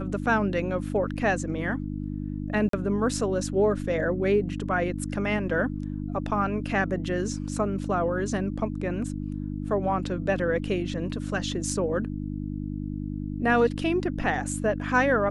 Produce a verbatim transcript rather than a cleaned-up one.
of the founding of Fort Casimir, and of the merciless warfare waged by its commander upon cabbages, sunflowers, and pumpkins, for want of better occasion to flesh his sword. Now it came to pass that higher up